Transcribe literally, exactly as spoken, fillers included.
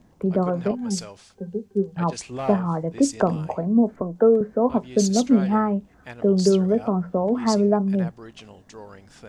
thì đòi bé này từ cái trường học cho họ đã tiếp cận khoảng một phần tư số học sinh lớp mười hai, tương đương với con số hai mươi lăm nghìn.